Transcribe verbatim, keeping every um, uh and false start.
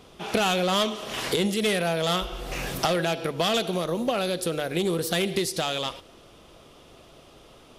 Doctor ஆகலாம், engineer ஆகலாம். அவர் doctor Balakumar ரொம்ப அழகாக சொன்னார், நீங்கள் ஒரு சயின்டிஸ்ட் ஆகலாம்.